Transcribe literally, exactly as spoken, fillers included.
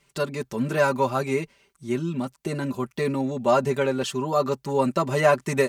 ಡಾಕ್ಟರ್ಗೆ ತೊಂದ್ರೆ ಆಗೋ ಹಾಗೆ ಎಲ್ಲ್ ಮತ್ತೆ ನಂಗ್ ಹೊಟ್ಟೆನೋವು, ಬಾಧೆಗಳೆಲ್ಲ ಶುರುವಾಗತ್ವೋ ಅಂತ ಭಯ ಆಗ್ತಿದೆ.